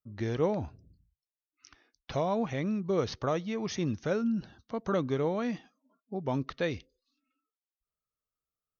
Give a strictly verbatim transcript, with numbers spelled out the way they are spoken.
Pluggerå. Ta og heng bøsbladet og skinnfellen på pluggerået og bank deg.